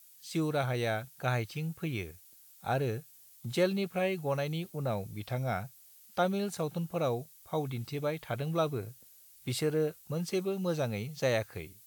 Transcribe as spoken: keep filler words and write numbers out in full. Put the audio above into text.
जिउ राहाया गाहायथिं फैयो आरो जेलनिफ्राय गनायनि उनाव बिथाङा तामिल सावथुनफोराव फाव दिन्थिबाय थादोंब्लाबो बिसोरो मोनसेबो मोजाङै जायाखै।